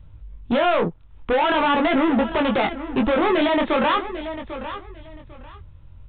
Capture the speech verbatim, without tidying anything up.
யோ போன வாரமே room book பண்ணிட்டேன், இப்போ ரூம் இல்லன்னு சொல்றா.